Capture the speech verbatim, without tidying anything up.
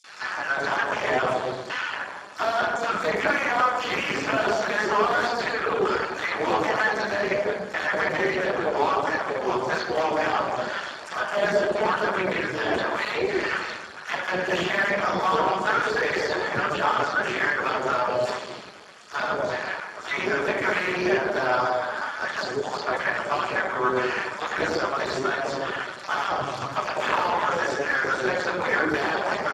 The coming of Jesus is ours too. They walk in today, and every day that we walk, we walk this walk out. It's important that we do that. We, and the sharing of love on Thursdays, you know, John's been sharing about the, uh, the victory, and uh, I just lost my train of thought here. We were looking at some of these things. Um, of the power that's there, the things that we are battling.